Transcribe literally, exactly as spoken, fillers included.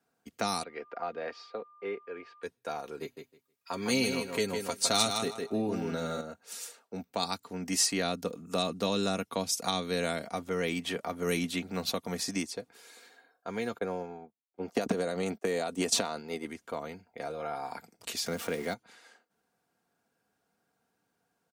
i target adesso e rispettarli, a meno, a meno che, che non facciate, facciate un, un, un pack, un D C A, do, do, dollar cost average, averaging, non so come si dice, a meno che non puntiate veramente a dieci anni di Bitcoin, e allora chi se ne frega.